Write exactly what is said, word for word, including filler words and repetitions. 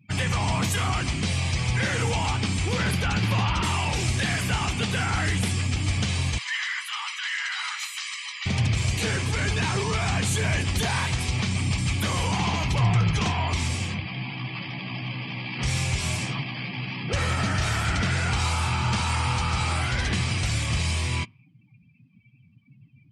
Devotion in what we stand for. These are the days, these are the years, keeping the rage intact to overcome.